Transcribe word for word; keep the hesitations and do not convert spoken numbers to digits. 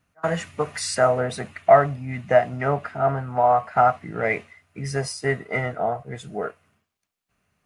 Scottish booksellers argued that no common law copyright existed in an author's work.